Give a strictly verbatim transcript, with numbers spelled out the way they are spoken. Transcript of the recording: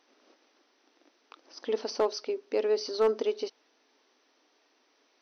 склифосовский первый сезон третья серия